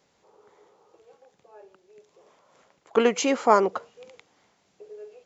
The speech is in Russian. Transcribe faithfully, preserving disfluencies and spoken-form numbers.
включи фанк